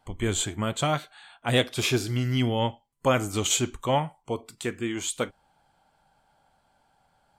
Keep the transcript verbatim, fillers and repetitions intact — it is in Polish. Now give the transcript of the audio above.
po pierwszych meczach, a jak to się zmieniło bardzo szybko, pod, kiedy już tak